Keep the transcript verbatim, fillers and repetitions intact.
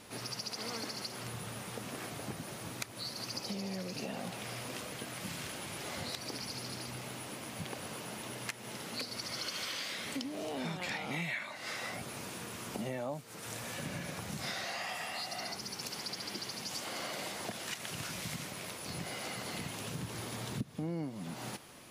Here we go. Yeah. Okay, now, now, hmm.